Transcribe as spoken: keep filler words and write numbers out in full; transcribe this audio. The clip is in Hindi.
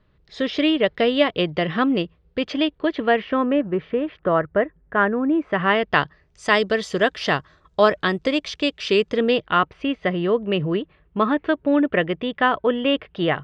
सुश्री रकइया ऐद्दरहम ने पिछले कुछ वर्षों में विशेष तौर पर कानूनी सहायता, साइबर सुरक्षा और अंतरिक्ष के क्षेत्र में आपसी सहयोग में हुई महत्वपूर्ण प्रगति का उल्लेख किया।